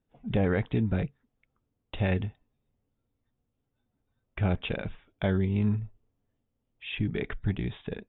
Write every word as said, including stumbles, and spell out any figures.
Directed by Ted Kotcheff. Irene Shubik produced it.